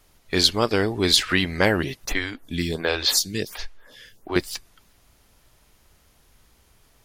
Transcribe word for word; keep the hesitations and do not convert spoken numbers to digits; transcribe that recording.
His mother was remarried to Lionel Smith, with